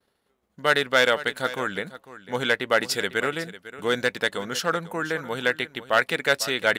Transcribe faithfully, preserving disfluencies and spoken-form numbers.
বাড়ির বাইরে অপেক্ষা করলেন। মহিলাটি বাড়ি ছেড়ে বেরোলেন। গোয়েন্দাটি তাকে অনুসরণ করলেন। মহিলাটি একটি পার্কের কাছে গাড়ি